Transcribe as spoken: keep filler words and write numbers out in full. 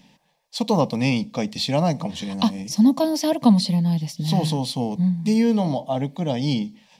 外だと年いっかいって知らないかもしれない。あ、その可能性あるかもしれないですね。そうそうそう、うん、っていうのもあるくらい